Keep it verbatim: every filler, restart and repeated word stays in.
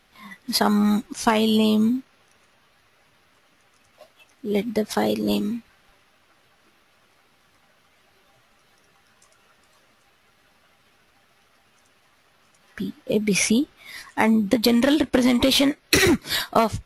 some file name. Let the file name be A B C, and the general representation of